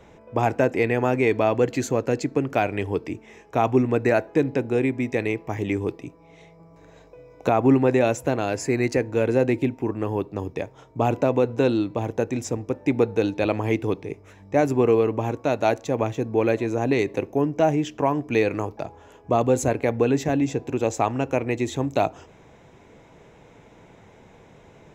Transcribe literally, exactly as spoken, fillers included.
भारतात येण्यामागे बाबरची स्वतःची पण कारणे होती. काबूलमध्ये अत्यंत गरिबी त्याने पाहिली होती. काबूलमध्ये असताना सेनेच्या गरजा देखील पूर्ण होत नव्हत्या. भारताबद्दल, भारतातील संपत्तीबद्दल त्याला माहीत होते. त्याचबरोबर भारतात आजच्या भाषेत बोलायचे झाले तर कोणताही स्ट्रॉंग प्लेयर नव्हता. बाबरसारख्या बलशाली शत्रूचा सामना करण्याची क्षमता